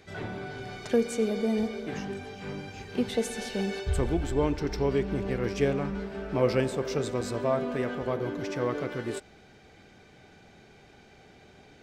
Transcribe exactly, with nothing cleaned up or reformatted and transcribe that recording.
Trójcy jedyny i wszyscy święci. Co Bóg złączył, człowiek niech nie rozdziela. Małżeństwo przez was zawarte, ja powagę Kościoła katolickiego.